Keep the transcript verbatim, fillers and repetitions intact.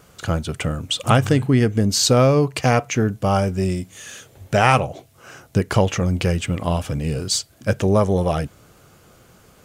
kinds of terms. Okay. I think we have been so captured by the battle that cultural engagement often is at the level of I.